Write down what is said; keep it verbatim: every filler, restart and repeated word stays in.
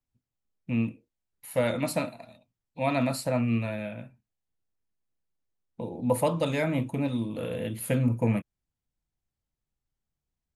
مم. فمثلا وانا مثلا آه، بفضل يعني يكون ال- الفيلم كوميدي.